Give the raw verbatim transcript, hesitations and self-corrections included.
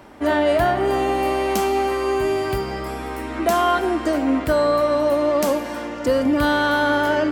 Ngày ấy đang từng câu từng